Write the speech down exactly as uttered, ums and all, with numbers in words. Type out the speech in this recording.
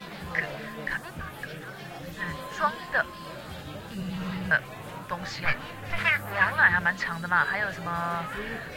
可可装的呃东西，这个羊奶还蛮长的嘛，还有什么